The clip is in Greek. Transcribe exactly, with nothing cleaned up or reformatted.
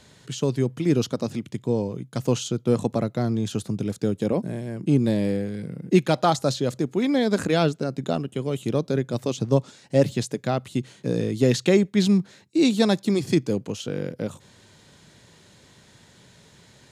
επεισόδιο πλήρως καταθλιπτικό, καθώς το έχω παρακάνει ίσως τον τελευταίο καιρό. Ε, είναι η κατάσταση αυτή που είναι, δεν χρειάζεται να την κάνω κι εγώ χειρότερη, καθώς εδώ έρχεστε κάποιοι ε, για escapism ή για να κοιμηθείτε όπως ε, έχω.